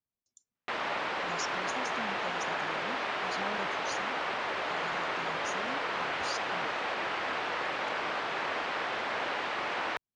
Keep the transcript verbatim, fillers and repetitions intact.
Després d'estar un temps detingut, es va veure forçat a reutilitzar els camps.